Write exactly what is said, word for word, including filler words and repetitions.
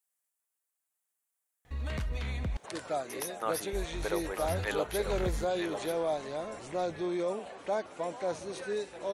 Pytanie, dlaczego się dzieje tak, dlatego rodzaju działania znajdują tak fantastyczny